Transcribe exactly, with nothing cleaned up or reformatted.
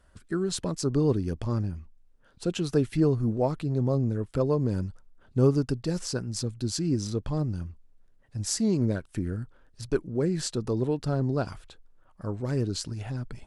of irresponsibility upon him, such as they feel who, walking among their fellow men, know that the death sentence of disease is upon them, and seeing that fear is but waste of the little time left, are riotously happy.